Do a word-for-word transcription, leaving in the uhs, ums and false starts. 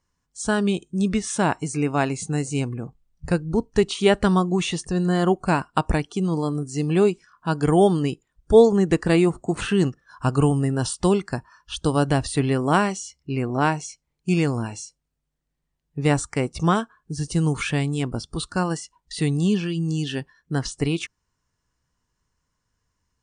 Сами небеса изливались на землю, как будто чья-то могущественная рука опрокинула над землей огромный, полный до краев кувшин, огромный настолько, что вода все лилась, лилась и лилась. Вязкая тьма, затянувшая небо, спускалась все ниже и ниже навстречу